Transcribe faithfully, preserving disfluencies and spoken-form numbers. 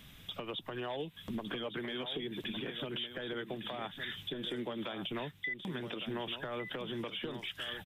l'estat espanyol manté la primera i la següent, és doncs gairebé com fa cent cinquanta anys, no? Mentre no es acaben de fer les inversions.